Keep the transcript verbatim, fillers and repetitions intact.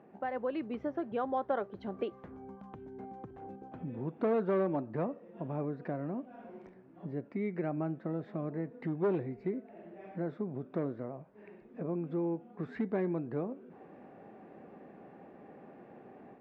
पारे बोली विशेषज्ञ मत रखिछन्ति। भूतल जल मध्य अभाव कारण जति ग्रामांचल सहर में ट्यूबवेल होती सब भूतल जल एवं जो कृषि पाई मध्य